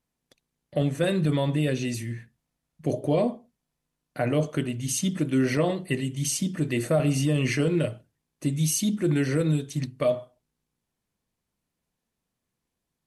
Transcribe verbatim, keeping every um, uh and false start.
On vint demander à Jésus: Pourquoi, alors que les disciples de Jean et les disciples des pharisiens jeûnent, tes disciples ne jeûnent-ils pas?